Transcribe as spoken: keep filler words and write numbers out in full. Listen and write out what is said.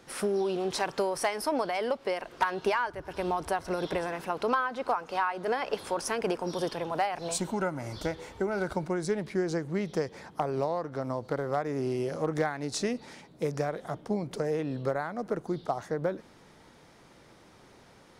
fu in un certo senso un modello per tanti altri, perché Mozart lo riprese nel Flauto Magico, anche Haydn e forse anche dei compositori moderni. Sicuramente, è una delle composizioni più eseguite all'organo per vari organici ed appunto è il brano per cui Pachelbel